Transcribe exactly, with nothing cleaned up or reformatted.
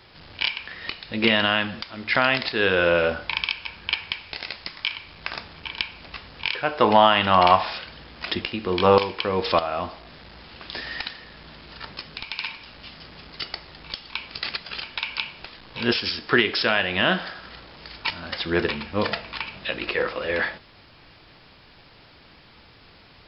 Again, I'm I'm trying to cut the line off to keep a low profile. This is pretty exciting, huh? Uh, it's riveting. Oh, gotta be careful there.